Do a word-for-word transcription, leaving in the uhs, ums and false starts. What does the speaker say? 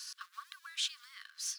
I wonder where she lives.